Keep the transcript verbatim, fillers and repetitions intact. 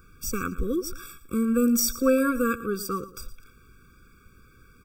samples and then square that result.